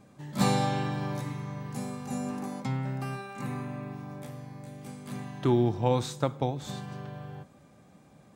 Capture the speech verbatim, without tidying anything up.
Du hast eine Post